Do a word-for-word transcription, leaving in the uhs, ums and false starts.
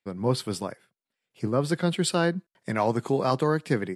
than most of his life. He loves the countryside and all the cool outdoor activities.